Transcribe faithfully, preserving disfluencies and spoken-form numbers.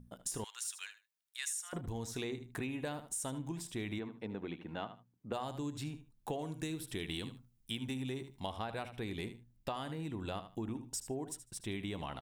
സ്രോതസ്സുകൾ S R Bhosle ക്രീഡാ Sankul stadium എന്ന് വിളിക്കുന്ന ദാദോജി കോണ്ട്ദേവ് സ്റ്റേഡിയം ഇന്ത്യയിലെ മഹാരാഷ്ട്രയിലെ താനെയിലുള്ള ഒരു സ്പോർട്സ് സ്റ്റേഡിയമാണ്.